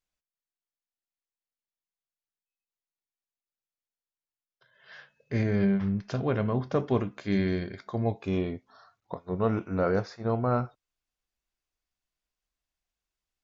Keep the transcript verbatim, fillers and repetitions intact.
Eh, está buena, me gusta porque es como que cuando uno la ve así nomás,